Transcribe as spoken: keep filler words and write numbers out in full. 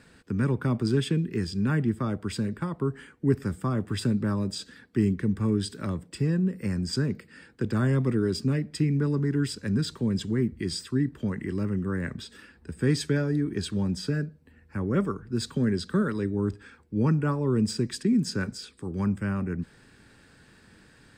The metal composition is ninety-five percent copper, with the five percent balance being composed of tin and zinc. The diameter is nineteen millimeters, and this coin's weight is three point one one grams. The face value is one cent. However, this coin is currently worth one dollar and sixteen cents for one pound.